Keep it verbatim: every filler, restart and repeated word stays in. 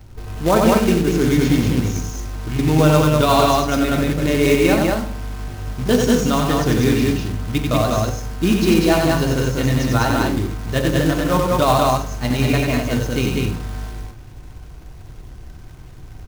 What do you think the solution is? Removal of dogs from a particular area? This is not a solution because each area has a sustenance value, that is the number of dogs an area can sustain.